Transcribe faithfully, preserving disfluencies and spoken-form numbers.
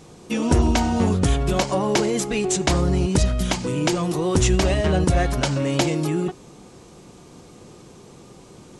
You don't always be too bonnies. We don't go through hell and back, not me and you.